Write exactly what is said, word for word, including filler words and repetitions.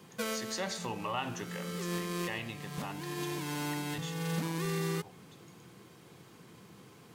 Successful Malandra goes the gaining advantage of the condition.